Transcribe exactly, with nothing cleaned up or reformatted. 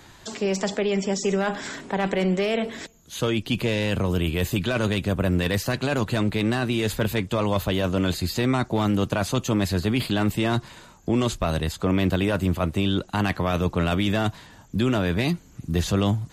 Que esta experiencia sirva para aprender. Soy Quique Rodríguez y claro que hay que aprender. Está claro que aunque nadie es perfecto, algo ha fallado en el sistema cuando tras ocho meses de vigilancia, unos padres con mentalidad infantil han acabado con la vida de una bebé de solo